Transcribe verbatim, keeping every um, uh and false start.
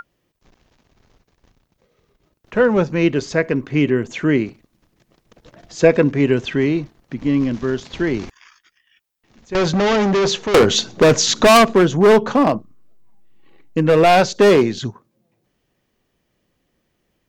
Turn with me to Second Peter three. Second Peter three, beginning in verse three. It says, knowing this first, that scoffers will come in the last days,